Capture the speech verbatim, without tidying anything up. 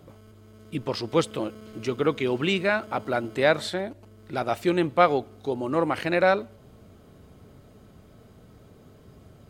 Y, por supuesto, yo creo que obliga a plantearse la dación en pago como norma general